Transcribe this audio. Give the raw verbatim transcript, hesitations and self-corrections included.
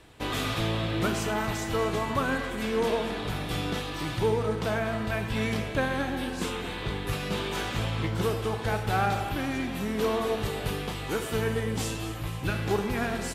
Μέσα στο δωμάτιο την πόρτα να κοιτάς, μικρό το καταφύγιο, δεν θέλεις να κουρνιάς.